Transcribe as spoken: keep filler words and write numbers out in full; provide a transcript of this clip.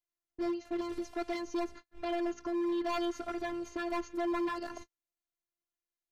de diferentes potencias para las comunidades organizadas de monagas.